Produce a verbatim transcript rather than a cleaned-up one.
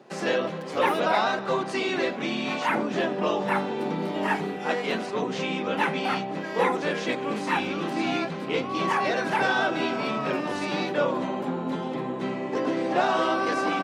Sil, co zvedárkou cíli blíž můžem plout, ať jen zkouší vlny být, bouře všechnu sílu vzít, jen tím směrem zdávý vítr musí jdou. Dál ke